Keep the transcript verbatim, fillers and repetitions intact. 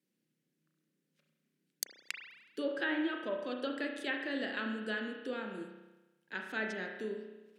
To kae nye kɔkɔtɔ kekeake le Amuganutoa me? Afadzrato.